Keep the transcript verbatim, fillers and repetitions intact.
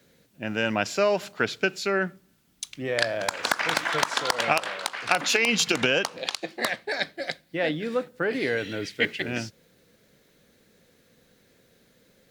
And then myself, Chris Pitzer. Yes, Chris Pitzer. Uh, I've changed a bit. Yeah, you look prettier in those pictures. Yeah.